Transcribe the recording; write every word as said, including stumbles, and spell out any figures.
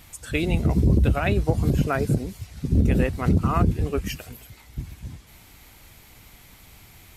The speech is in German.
das Training auch nur drei Wochen schleifen, gerät man arg in Rückstand.